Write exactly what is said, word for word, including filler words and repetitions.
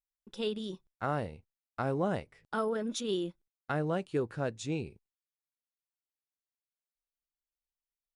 Katie. I. I like. O M G. I like Yo Cut G.